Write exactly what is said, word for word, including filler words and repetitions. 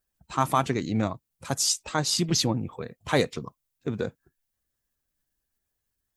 他发这个 email， 他他希不希望你回，他也知道，对不对？